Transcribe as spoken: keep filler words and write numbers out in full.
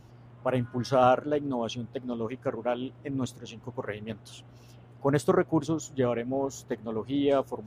para impulsar la innovación tecnológica rural en nuestros cinco corregimientos. Con estos recursos llevaremos tecnología, formación,